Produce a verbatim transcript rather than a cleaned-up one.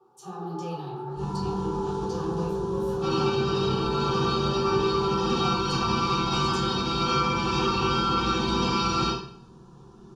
Time and a day night party, I'm taking time away from the phone.